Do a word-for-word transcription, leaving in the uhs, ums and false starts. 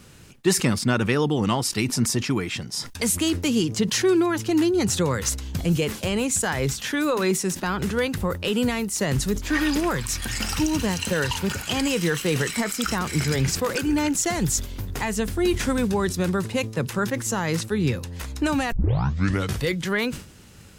Discounts not available in all states and situations. Escape the heat to True North convenience stores and get any size True Oasis fountain drink for eighty-nine cents with True Rewards. Cool that thirst with any of your favorite Pepsi fountain drinks for eighty-nine cents. As a free True Rewards member, pick the perfect size for you. No matter big drink,